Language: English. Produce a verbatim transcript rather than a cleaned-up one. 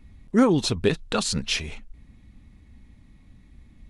Rolls a bit, doesn't she?